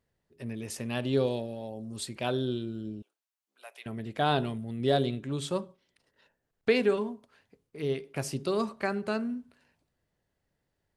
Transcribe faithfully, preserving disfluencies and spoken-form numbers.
en el escenario musical latinoamericano, mundial incluso, pero eh, casi todos cantan